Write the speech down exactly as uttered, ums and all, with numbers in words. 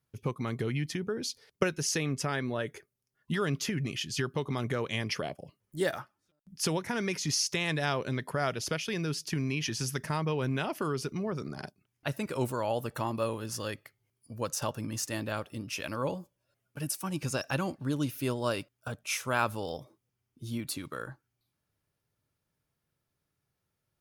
Pokemon Go YouTubers, but at the same time, like, you're in two niches. You're Pokemon Go and travel. Yeah. So what kind of makes you stand out in the crowd, especially in those two niches? Is the combo enough, or is it more than that? I think overall the combo is like what's helping me stand out in general. But it's funny because I, I don't really feel like a travel YouTuber.